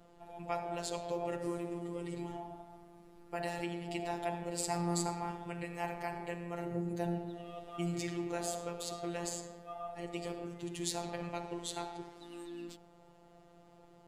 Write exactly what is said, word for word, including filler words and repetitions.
empat belas Oktober dua ribu dua puluh lima. Pada hari ini kita akan bersama-sama mendengarkan dan merenungkan Injil Lukas bab sebelas ayat tiga puluh tujuh sampai empat puluh satu.